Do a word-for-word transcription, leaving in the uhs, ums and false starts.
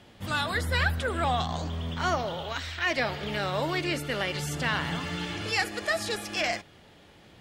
Flowers after all. Oh, I don't know. It is the latest style. Yes, but that's just it.